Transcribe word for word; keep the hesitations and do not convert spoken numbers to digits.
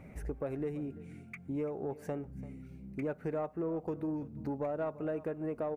इसके पहले ही ये ऑप्शन, या फिर आप लोगों को दोबारा अप्लाई करने का